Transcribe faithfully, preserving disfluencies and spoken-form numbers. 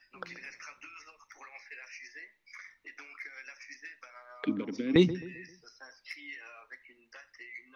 Donc il restera deux heures pour lancer la fusée. Et donc euh, la fusée, ben, ça s'inscrit avec une date et une